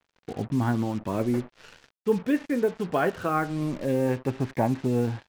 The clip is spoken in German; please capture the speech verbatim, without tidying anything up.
Oppenheimer und Barbie so ein bisschen dazu beitragen, äh, dass das Ganze